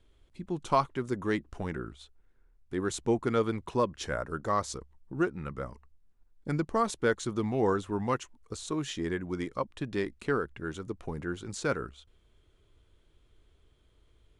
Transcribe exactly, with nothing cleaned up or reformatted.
People talked of the great pointers. They were spoken of in club chat or gossip, written about. And the prospects of the moors were much associated with the up-to-date characters of the pointers and setters.